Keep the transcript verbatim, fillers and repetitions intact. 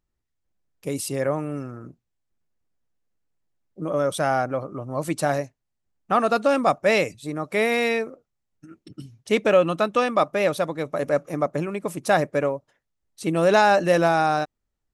que hicieron, no, o sea, los, los nuevos fichajes. No, no tanto de Mbappé, sino que sí, pero no tanto de Mbappé, o sea, porque pa- pa- Mbappé es el único fichaje, pero sino de la, de la